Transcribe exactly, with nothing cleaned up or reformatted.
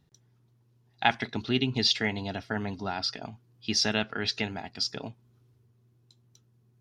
After completing his training at a firm in Glasgow, he set up Erskine MacAskill.